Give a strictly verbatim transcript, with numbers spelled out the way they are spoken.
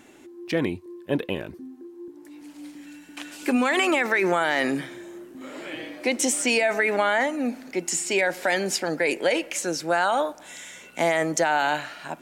Jenny and Anne. Good morning, everyone. Good to see everyone. Good to see our friends from Great Lakes as well. And uh, happy